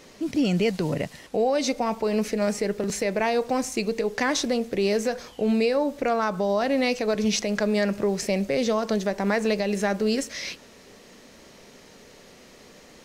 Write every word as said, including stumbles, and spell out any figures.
empreendedora. Hoje, com apoio no financeiro pelo Sebrae, eu consigo ter o caixa da empresa, o meu Prolabore, né, que agora a gente está encaminhando para o C N P J, onde vai estar mais legalizado isso.